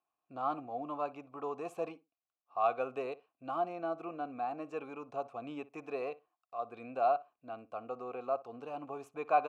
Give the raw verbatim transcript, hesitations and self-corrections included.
ನಾನು ಮೌನವಾಗಿದ್ಬಿಡೋದೇ ಸರಿ. ಹಾಗಲ್ದೆ ನಾನೇನಾದ್ರೂ ನನ್ನ ಮ್ಯಾನೇಜರ್ ವಿರುದ್ಧ ಧ್ವನಿ ಎತ್ತಿದ್ರೆ ಅದರಿಂದ ನನ್ನ ತಂಡದವರೆಲ್ಲ ತೊಂದರೆ ಅನುಭವಿಸ್ಬೇಕಾಗ